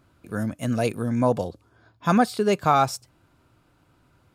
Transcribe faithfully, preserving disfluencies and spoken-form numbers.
Lightroom and Lightroom Mobile. How much do they cost?